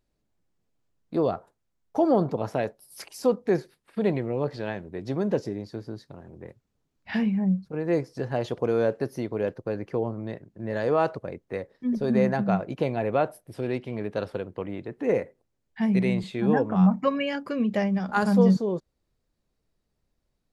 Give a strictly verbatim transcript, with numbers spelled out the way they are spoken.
要は、顧問とかさ、付き添って船に乗るわけじゃないので、自分たちで練習するしかないので、はいはい。それで、じゃあ最初これをやって、次これやって、これで今日の、ね、狙いはとか言って、それでなんか意見があればっつって、それで意見が出たらそれも取り入れて、はいはい、で、練習を、まあ。なんかまとめ役みたいな感じ。あ、そうそう。